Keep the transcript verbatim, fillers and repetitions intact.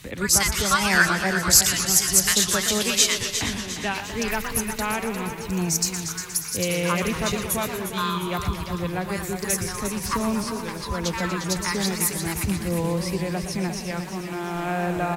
Riparte lei, magari ascoltatori, da riraccontare un attimo, eh, rifare il quadro di, appunto, dell'agricoltura di Scarisonzo, della sua localizzazione, di come appunto si relaziona sia con uh, la